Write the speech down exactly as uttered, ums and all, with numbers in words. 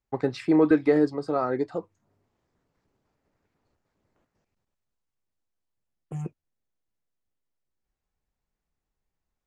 ما كانش فيه موديل جاهز مثلا على جيت هاب؟